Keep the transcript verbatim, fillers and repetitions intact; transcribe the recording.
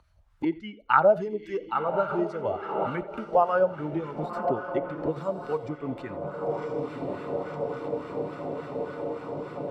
এটি আরাভেনুতে আলাদা হয়ে যাওয়া মেট্টুপালায়ম রোডে অবস্থিত একটি প্রধান পর্যটন কেন্দ্র।